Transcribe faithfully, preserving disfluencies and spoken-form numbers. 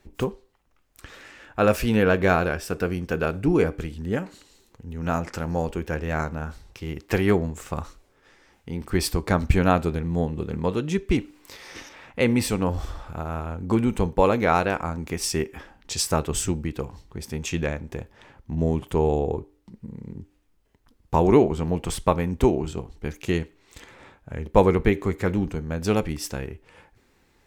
Alla fine la gara è stata vinta da due Aprilia, quindi un'altra moto italiana che trionfa in questo campionato del mondo del MotoGP, e mi sono uh, goduto un po' la gara, anche se c'è stato subito questo incidente molto mh, pauroso, molto spaventoso, perché uh, il povero Pecco è caduto in mezzo alla pista e